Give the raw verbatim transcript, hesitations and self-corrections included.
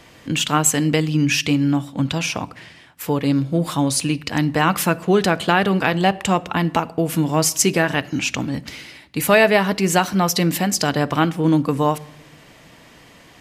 Straße in Berlin stehen noch unter Schock. Vor dem Hochhaus liegt ein Berg verkohlter Kleidung, ein Laptop, ein Backofenrost, Zigarettenstummel. Die Feuerwehr hat die Sachen aus dem Fenster der Brandwohnung geworfen.